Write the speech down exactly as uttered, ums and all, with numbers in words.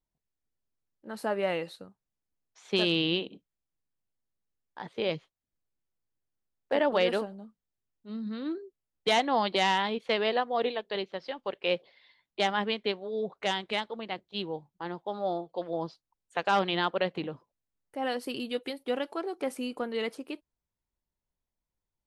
No sabía eso. O sea, Sí, así es. qué Pero bueno, curioso, ¿no? ujú, ya no, ya ahí se ve el amor y la actualización porque ya más bien te buscan, quedan como inactivos, más no como, como sacados ni nada por el estilo. Claro, sí, y yo pienso, yo recuerdo que así, cuando yo era chiquita,